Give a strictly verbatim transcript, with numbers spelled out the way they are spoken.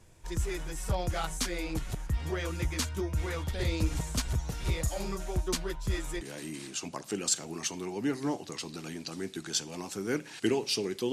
This here the song I sing. Real niggas do real things. Yeah, on the road to riches. Y ahí son parcelas que algunas son del gobierno, otras son del ayuntamiento y que se van a ceder, pero sobre todo